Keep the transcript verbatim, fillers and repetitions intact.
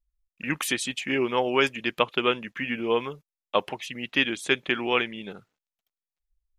Youx est située au nord-ouest du département du Puy-de-Dôme, à proximité de Saint-Éloi-les-Mines.